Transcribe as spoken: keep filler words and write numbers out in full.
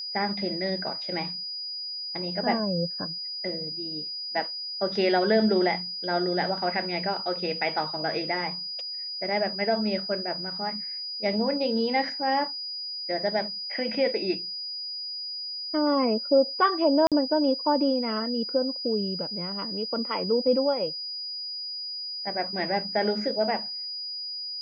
จ้างเทรนเนอร์ก่อนใช่ไหมอันนี้ก็แบบใช่ค่ะเออดีแบบโอเคเราเริ่มรู้แล้วเรารู้แล้วว่าเขาทำยังไงก็โอเคไปต่อของเราเองได้จะได้แบบไม่ต้องมีคนแบบมาคอยอย่างงู้นอย่างนี้นะครับเดี๋ยวจะแบบเครียดไปอีกใช่คือจ้างเทรนเนอร์มันก็มีข้อดีนะ มีเพื่อนคุยแบบเนี้ยค่ะ มีคนถ่ายรูปให้ด้วยแต่แบบเหมือนแบบจะรู้สึกว่าแบบ